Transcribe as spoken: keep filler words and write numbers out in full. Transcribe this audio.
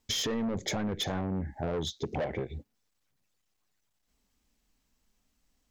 The shame of Chinatown has departed.